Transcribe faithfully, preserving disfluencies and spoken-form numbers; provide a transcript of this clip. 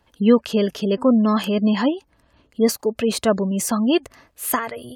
यो खेल खेलेको नहेर्ने है। यसको पृष्ठभूमि सङ्गीत साह्रै